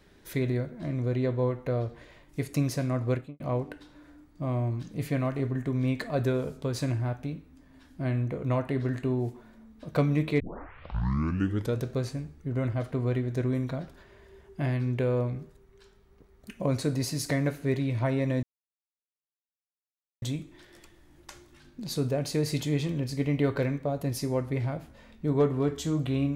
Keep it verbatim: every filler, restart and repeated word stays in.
failure and worry about uh, if things are not working out, um, if you're not able to make other person happy and not able to communicate really with other person, you don't have to worry with the Ruin card. And um, also this is kind of very high energy. So that's your situation. Let's get into your current path and see what we have. You got virtue, gain,